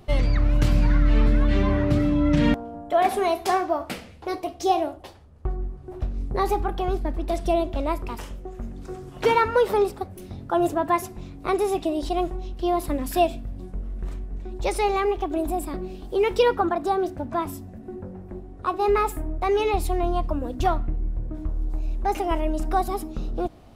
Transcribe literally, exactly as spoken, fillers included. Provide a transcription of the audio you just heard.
Tú eres un estorbo. No te quiero. No sé por qué mis papitos quieren que nazcas. Yo era muy feliz con, con mis papás antes de que dijeran que ibas a nacer. Yo soy la única princesa y no quiero compartir a mis papás. Además, también eres una niña como yo. Vas a agarrar mis cosas y